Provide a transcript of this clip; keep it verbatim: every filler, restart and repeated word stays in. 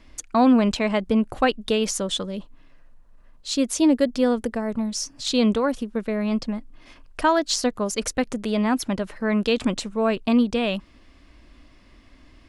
His own winter had been quite gay socially. She had seen a good deal of the Gardners. She and Dorothy were very intimate. College circles expected the announcement of her engagement to Roy any day.